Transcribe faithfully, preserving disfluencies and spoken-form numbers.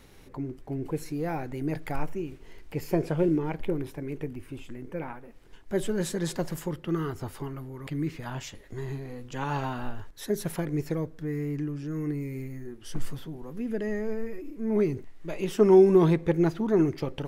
Com comunque sia dei mercati che senza quel marchio onestamente è difficile entrare. Penso di essere stato fortunato a fare un lavoro che mi piace, eh, già senza farmi troppe illusioni sul futuro, vivere il momento. Beh, io sono uno che per natura non c'ho troppo